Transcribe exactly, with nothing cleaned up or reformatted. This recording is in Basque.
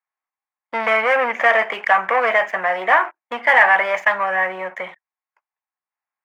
Legebiltzarretik kanpo geratzen badira, ikaragarria izango da diote.